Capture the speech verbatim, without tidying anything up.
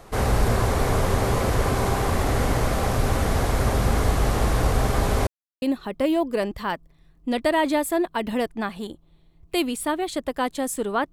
हठयोग ग्रंथात नटराजासन आढळत नाही, ते विसाव्या शतकाच्या सुरुवात